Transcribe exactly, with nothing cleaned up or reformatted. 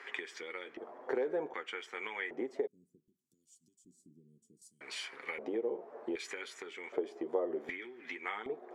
Chestia radio. Credem cu această nouă ediție Radio este astăzi un festival viu, dinamic,